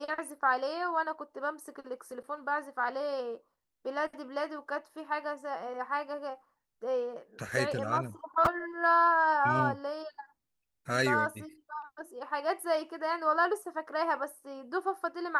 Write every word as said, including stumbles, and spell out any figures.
يعزف عليه، وانا كنت بمسك الاكسليفون بعزف عليه بلادي بلادي. وكانت في حاجه س... حاجه ك- إيه، تحية زي مصر العلم. حرة، اه امم. اللي هي ايوه دي. ناصي ناصي حاجات زي كده يعني. والله لسه فاكراها، بس دو فضل